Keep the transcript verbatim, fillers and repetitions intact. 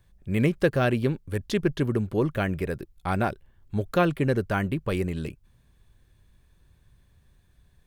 நினைத்த காரியம் வெற்றி பெற்றுவிடும் போல் காண்கிறது ஆனால் முக்கால் கிணறு தாண்டி பயனில்லை.